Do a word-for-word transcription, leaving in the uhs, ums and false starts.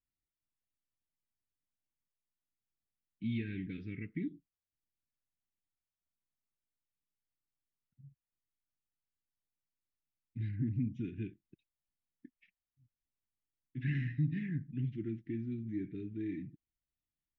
¿Y adelgaza rápido? No, pero es que sus dietas de